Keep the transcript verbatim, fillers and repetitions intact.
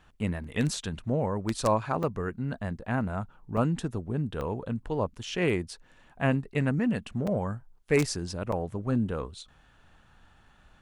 In an instant more we saw Haliburton and Anna run to the window and pull up the shades, and in a minute more faces at all the windows.